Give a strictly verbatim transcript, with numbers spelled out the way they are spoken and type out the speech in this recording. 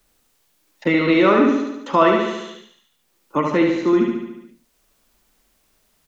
Theuluoedd, toes, porthaethwy.